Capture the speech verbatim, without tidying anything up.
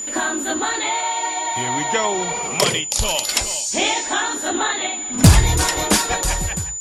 Here comes the money. Here we go. Money talk. Here comes the money. Money, money, money.